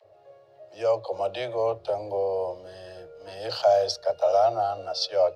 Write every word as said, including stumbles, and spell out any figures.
Yo, como digo, tengo mi, mi hija es catalana, nació aquí.